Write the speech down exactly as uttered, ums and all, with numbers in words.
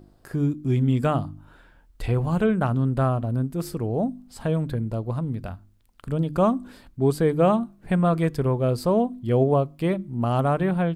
그 의미가 대화를 나눈다라는 뜻으로 사용된다고 합니다. 그러니까 모세가 회막에 들어가서 여호와께 말하려 할